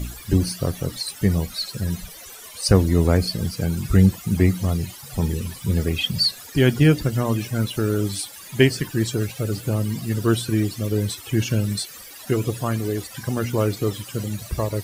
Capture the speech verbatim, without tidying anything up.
do startups, spin-offs, and sell your license and bring big money from your innovations. The idea of technology transfer is basic research that is done at universities and other institutions to be able to find ways to commercialize those and turn them into products.